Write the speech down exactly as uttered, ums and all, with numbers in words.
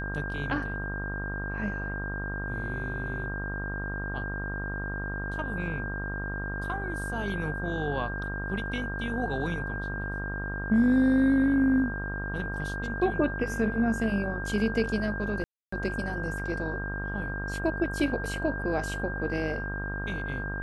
った系みたいな。はいはへえ。あ、多分、関西の方は鳥天っていう方が多いのかもしれないです。い。うーん。あ、でも菓子天っていう四の国ってすみませんよ。地理的なことで地方的なんですけど、は四国地方、四国は四国で、い。ええ、ええ。